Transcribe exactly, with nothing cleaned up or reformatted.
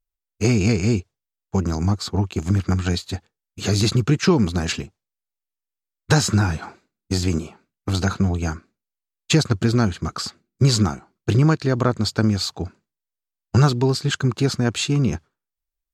«Эй, эй, эй!» — поднял Макс руки в мирном жесте. «Я здесь ни при чем, знаешь ли». «Да знаю. Извини», — вздохнул я. «Честно признаюсь, Макс, не знаю, принимать ли обратно стамеску. У нас было слишком тесное общение.